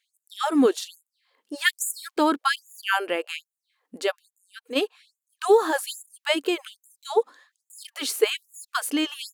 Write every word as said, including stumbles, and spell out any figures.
اور مجرم یکساں طور پر حیران رہ گئے جب حکومت نے دو ہزار روپے کے نوٹوں کو گردش سے واپس لے لیا۔